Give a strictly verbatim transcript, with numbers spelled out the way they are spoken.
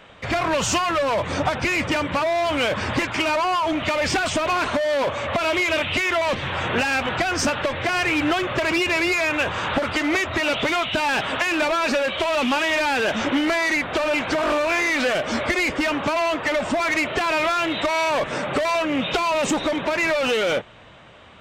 Carlos solo a Cristian Pavón, que clavó un cabezazo abajo. Para mí el arquero la alcanza a tocar y no interviene bien, porque mete la pelota en la valla de todas maneras. Mérito del cordobés Cristian Pavón, que lo fue a gritar al banco con todos sus compañeros.